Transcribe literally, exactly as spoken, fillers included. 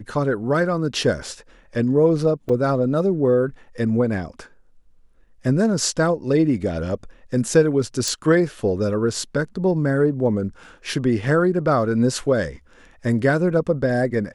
caught it right on the chest, and rose up without another word and went out. And then a stout lady got up and said it was disgraceful that a respectable married woman should be harried about in this way, and gathered up a bag and